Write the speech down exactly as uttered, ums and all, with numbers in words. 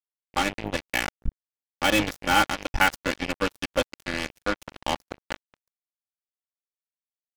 finding the gap. My name is Matt. I'm the pastor at University Presbyterian Church in Austin.